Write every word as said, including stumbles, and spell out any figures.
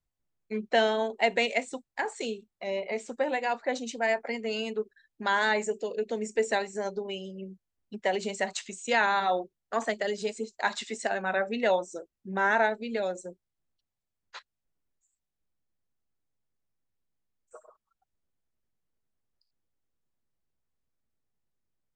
Então, é bem, é su- assim, é, é super legal porque a gente vai aprendendo mais. Eu tô, eu tô me especializando em inteligência artificial. Nossa, a inteligência artificial é maravilhosa, maravilhosa.